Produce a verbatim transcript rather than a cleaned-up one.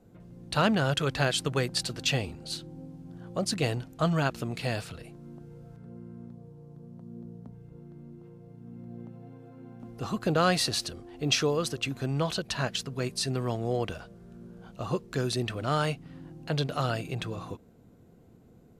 Time now to attach the weights to the chains. Once again, unwrap them carefully. The hook and eye system ensures that you cannot attach the weights in the wrong order. A hook goes into an eye, and an eye into a hook.